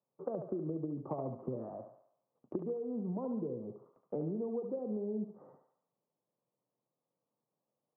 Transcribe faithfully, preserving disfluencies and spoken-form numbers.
Professor Liberty Podcast. Today is Monday, and you know what that means.